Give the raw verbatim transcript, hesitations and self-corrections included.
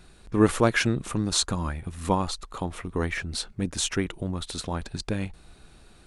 The reflection from the sky of vast conflagrations made the street almost as light as day.